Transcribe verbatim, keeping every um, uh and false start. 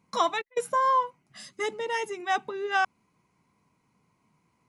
ขอเป็นพิซซ่าเพชรไม่ได้จริงแม่เปื้อน